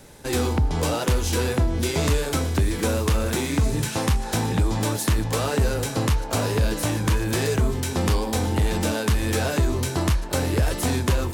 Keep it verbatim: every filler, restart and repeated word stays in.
Поражением ты говоришь, любовь слепая, а я тебе верю, но не доверяю, а я тебя